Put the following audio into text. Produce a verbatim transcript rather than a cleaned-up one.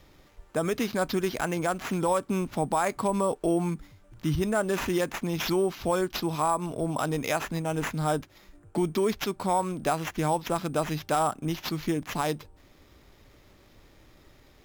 damit ich natürlich an den ganzen Leuten vorbeikomme, um die Hindernisse jetzt nicht so voll zu haben, um an den ersten Hindernissen halt gut durchzukommen. Das ist die Hauptsache, dass ich da nicht zu viel Zeit